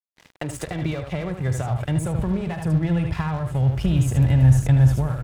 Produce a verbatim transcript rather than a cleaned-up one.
and, and be okay with yourself. And so for me, that's a really powerful piece in, in, this, in this work.